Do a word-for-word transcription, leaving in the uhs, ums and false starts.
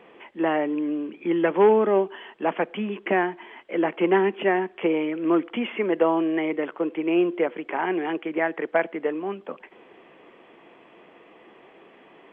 la, il lavoro, la fatica e la tenacia che moltissime donne del continente africano e anche di altre parti del mondo